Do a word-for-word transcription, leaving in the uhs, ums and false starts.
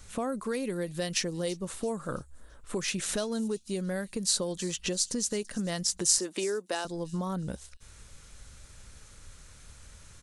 Far greater adventure lay before her, for she fell in with the American soldiers just as they commenced the severe Battle of Monmouth.